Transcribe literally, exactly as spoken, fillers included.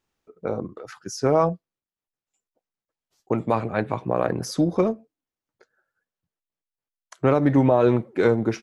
ähm, Friseur und machen einfach mal eine Suche. Nur damit du mal ein äh, Gespräch